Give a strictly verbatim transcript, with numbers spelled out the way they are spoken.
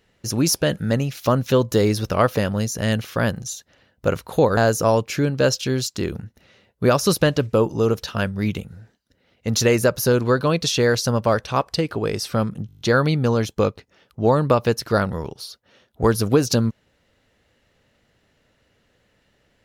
We spent many fun-filled days with our families and friends, but of course, as all true investors do, we also spent a boatload of time reading. In today's episode, we're going to share some of our top takeaways from Jeremy Miller's book, Warren Buffett's Ground Rules, Words of Wisdom.